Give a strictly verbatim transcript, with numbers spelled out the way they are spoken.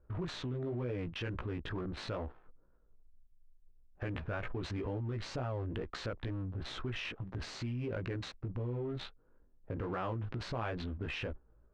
whistling away gently to himself, and that was the only sound excepting the swish of the sea against the bows and around the sides of the ship.